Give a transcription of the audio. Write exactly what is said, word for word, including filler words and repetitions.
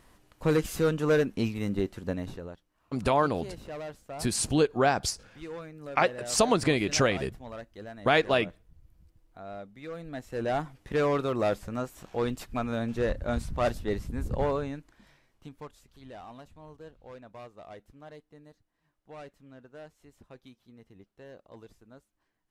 Koleksiyoncuların ilgileneceği türden eşyalar. Darnold to split reps. I, someone's going to get traded. Right? Like bir oyun mesela pre-orderlarsınız. Oyun çıkmadan önce ön sipariş verirsiniz. O oyun Team Fortress iki ile anlaşmalıdır. Oyuna bazı itemlar eklenir. Bu itemları da siz hakiki nitelikte alırsınız.